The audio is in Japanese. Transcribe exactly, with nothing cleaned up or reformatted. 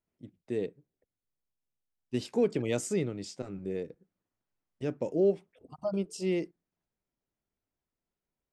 行って、で、飛行機も安いのにしたんで、やっぱ往復、片道